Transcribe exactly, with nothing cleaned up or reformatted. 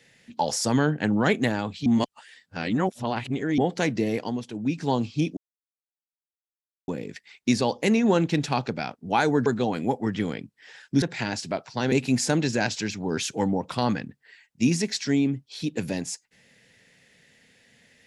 all summer. And right now, he, uh, you know, multi-day, almost a week-long heat wave is all anyone can talk about. Why we're going, what we're doing. Lose the past about climate making some disasters worse or more common. These extreme heat events